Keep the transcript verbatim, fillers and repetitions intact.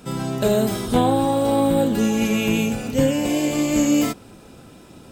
A holiday.